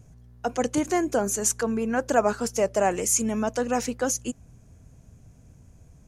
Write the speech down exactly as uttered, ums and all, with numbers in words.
A partir de entonces combinó trabajos teatrales, cinematográficos y